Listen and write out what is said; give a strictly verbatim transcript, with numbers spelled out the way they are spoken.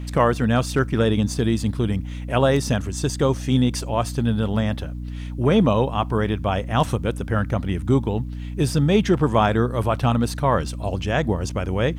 Cars are now circulating in cities including L A, San Francisco, Phoenix, Austin, and Atlanta. Waymo, operated by Alphabet, the parent company of Google, is the major provider of autonomous cars, all Jaguars, by the way,